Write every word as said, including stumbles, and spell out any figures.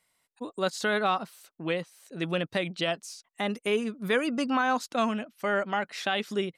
Let's start off with the Winnipeg Jets and a very big milestone for Mark Scheifele